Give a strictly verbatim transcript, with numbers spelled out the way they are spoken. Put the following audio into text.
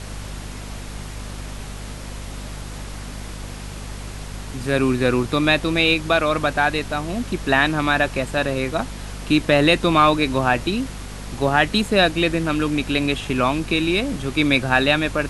ज़रूर ज़रूर। तो मैं तुम्हें एक बार और बता देता हूँ कि प्लान हमारा कैसा रहेगा। कि पहले तुम आओगे गुवाहाटी, गुवाहाटी से अगले दिन हम लोग निकलेंगे शिलोंग के लिए, जो कि मेघालय में पड़ता है।